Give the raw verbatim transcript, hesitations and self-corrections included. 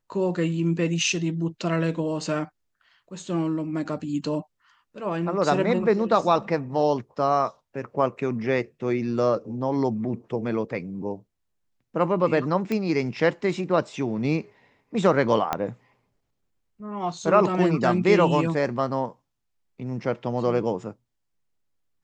che gli impedisce di buttare le cose. Questo non l'ho mai capito. Però in- Allora, mi sarebbe è venuta qualche interessante. volta per qualche oggetto il non lo butto, me lo tengo. Però proprio Sì, per non finire in certe situazioni mi so regolare. no, no, Però alcuni assolutamente, anche davvero io. conservano in un certo modo le Sì. cose.